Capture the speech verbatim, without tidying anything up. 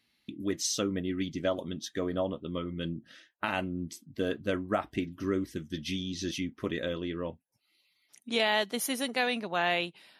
with so many redevelopments going on at the moment and the the rapid growth of the G's, as you put it earlier on. Yeah, this isn't going away.